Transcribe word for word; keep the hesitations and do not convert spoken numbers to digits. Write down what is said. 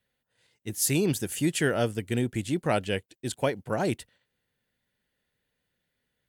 It seems the future of the G N U P G project is quite bright.